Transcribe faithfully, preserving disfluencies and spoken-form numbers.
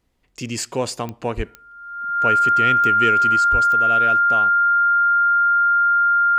ti discosta un po', che poi effettivamente è vero, ti discosta dalla realtà.